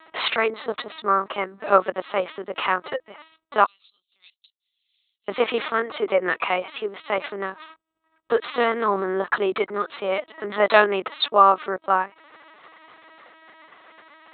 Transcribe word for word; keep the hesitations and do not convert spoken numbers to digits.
A strange sort of smile came over the face of the Count at this, as if he fancied in that case he was safe enough. But Sir Norman luckily did not see it, and heard only the suave reply.